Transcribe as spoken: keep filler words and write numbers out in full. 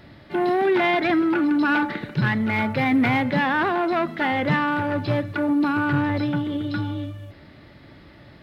మూలరెమ్మ అనగనగా ఒక రాజకుమారి.